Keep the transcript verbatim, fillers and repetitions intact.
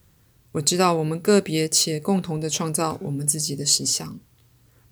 我知道我们个别且共同的创造我们自己的实相，